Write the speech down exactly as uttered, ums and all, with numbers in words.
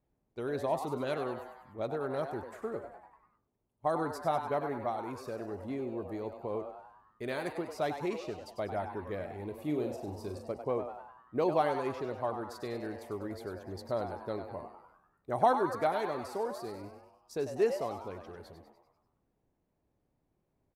There is also the matter of whether or not they're true. Harvard's top governing body said a review revealed, quote, inadequate citations by Doctor Gay in a few instances, but, quote, no violation of Harvard's standards for research misconduct, unquote. Now, Harvard's guide on sourcing says this on plagiarism.